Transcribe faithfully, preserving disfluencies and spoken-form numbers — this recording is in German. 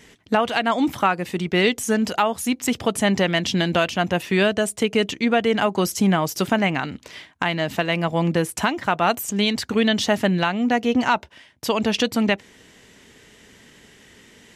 Laut einer Umfrage für die Bild sind auch siebzig Prozent der Menschen in Deutschland dafür, das Ticket über den August hinaus zu verlängern. Eine Verlängerung des Tankrabatts lehnt Grünen-Chefin Lang dagegen ab. Zur Unterstützung der